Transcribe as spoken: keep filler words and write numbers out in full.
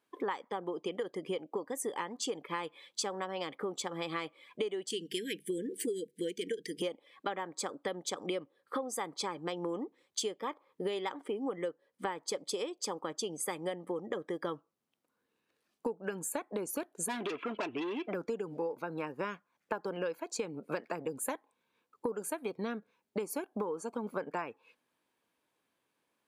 lại toàn bộ tiến độ thực hiện của các dự án triển khai trong năm hai nghìn không trăm hai mươi hai để điều chỉnh kế hoạch vốn phù hợp với tiến độ thực hiện, bảo đảm trọng tâm trọng điểm, không giàn trải manh mún, chia cắt, gây lãng phí nguồn lực và chậm trễ trong quá trình giải ngân vốn đầu tư công. Cục Đường sắt đề xuất giao địa phương quản lý đầu tư đồng bộ vào nhà ga, tạo thuận lợi phát triển vận tải đường sắt. Cục Đường sắt Việt Nam đề xuất Bộ Giao thông Vận tải